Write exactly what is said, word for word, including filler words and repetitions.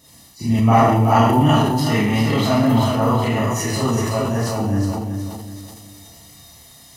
Sin embargo, algunos experimentos han demostrado que el exceso de sal es común.